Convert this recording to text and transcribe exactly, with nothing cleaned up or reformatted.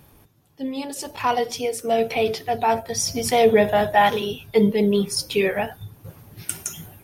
The municipality is located above the Suze River valley in Bernice, Jura.